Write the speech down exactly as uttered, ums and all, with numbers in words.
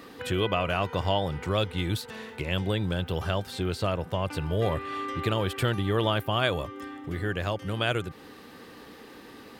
Two about alcohol and drug use, gambling, mental health, suicidal thoughts, and more. You can always turn to Your Life Iowa. We're here to help no matter the...